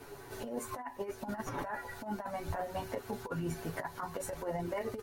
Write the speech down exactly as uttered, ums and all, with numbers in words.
Esta es una ciudad fundamentalmente futbolística, aunque se pueden ver